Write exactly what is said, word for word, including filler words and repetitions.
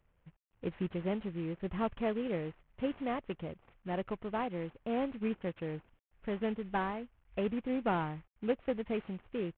It features interviews with healthcare leaders, patient advocates, medical providers, and researchers. Presented by eighty-three bar. Look for the patient speak